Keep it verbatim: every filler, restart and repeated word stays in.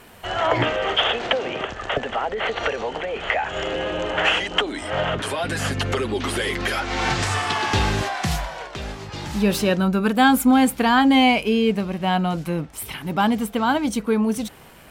Hitovi dvadeset prvog veka. Hitovi dvadeset prvog veka. Još jednom dobar dan s moje strane i dobar dan od strane Baneta Stevanovića koji je muzički